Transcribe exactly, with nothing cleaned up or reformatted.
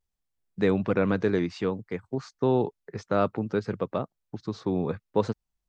de un programa de televisión que justo estaba a punto de ser papá, justo su esposa